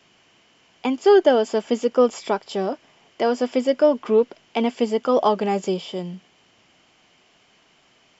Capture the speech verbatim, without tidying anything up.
and so there was A physical structure there was A physical group and A physical organisation